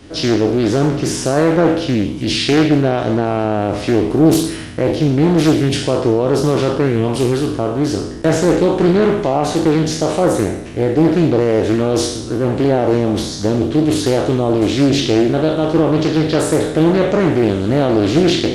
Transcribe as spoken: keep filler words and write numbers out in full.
O exame que sai é daqui e chegue na, na Fiocruz, é que em menos de vinte e quatro horas nós já tenhamos o resultado do exame. Esse aqui é o primeiro passo que a gente está fazendo. É, dentro em breve nós ampliaremos, dando tudo certo na logística, e naturalmente a gente acertando e aprendendo, né, a logística.